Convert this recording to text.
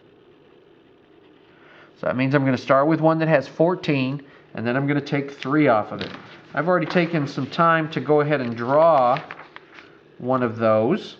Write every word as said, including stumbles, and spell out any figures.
So that means I'm going to start with one that has fourteen, and then I'm going to take three off of it. I've already taken some time to go ahead and draw one of those.